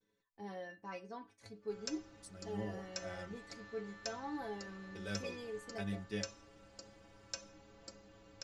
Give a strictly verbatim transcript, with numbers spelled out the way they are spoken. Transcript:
Euh, par exemple, Tripoli, euh, um, les Tripolitains, euh, c'est la